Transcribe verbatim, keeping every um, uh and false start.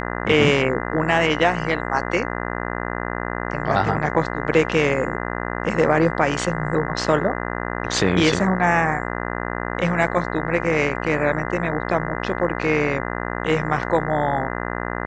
Eh, una de ellas es el mate. El mate es Ajá. una costumbre que es de varios países, no es de uno solo. Sí, Y esa sí. es una, es una costumbre que, que realmente me gusta mucho porque es más como